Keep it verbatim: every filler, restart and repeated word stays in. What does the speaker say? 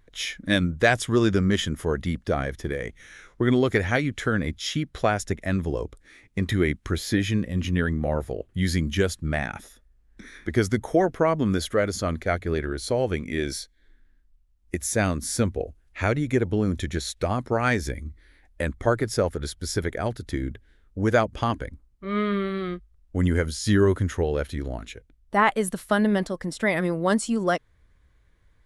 And that's really the mission for our deep dive today. We're going to look at how you turn a cheap plastic envelope into a precision engineering marvel using just math. Because the core problem this Stratison calculator is solving is, it sounds simple. How do you get a balloon to just stop rising and park itself at a specific altitude without popping mm. when you have zero control after you launch it? That is the fundamental constraint. I mean, once you let